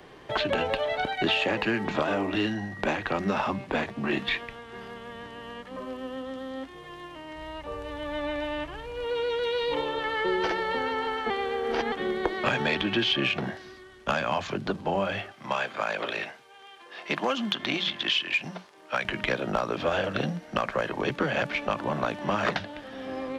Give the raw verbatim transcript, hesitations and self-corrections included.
Accident. The shattered violin back on the humpback bridge. I made a decision. I offered the boy my violin. It wasn't an easy decision. I could get another violin, not right away perhaps, not one like mine.